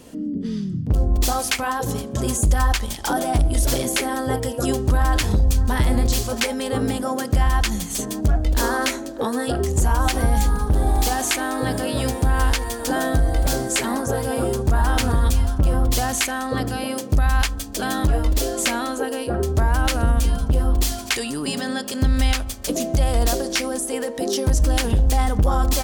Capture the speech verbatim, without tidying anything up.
False prophet, please stop it. All that you spit sound like a you problem. My energy forbid me to mingle with goblins. Uh, only you can solve it. That sound like a you problem. Sounds like a you problem. That sound like a you problem. Sounds like a you problem. Do you even look in the mirror? If you did, I bet you would see the picture is clearer. Better walk that.